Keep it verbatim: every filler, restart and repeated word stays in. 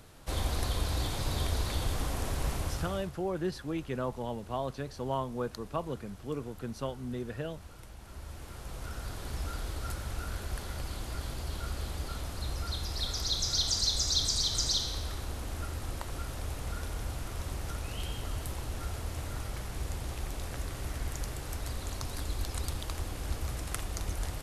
It's time for This Week in Oklahoma Politics, along with Republican political consultant Neva Hill.